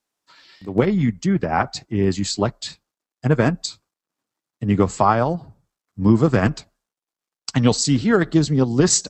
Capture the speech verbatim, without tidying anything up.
The way you do that is you select an event, and you go File, Move Event, and you'll see here it gives me a list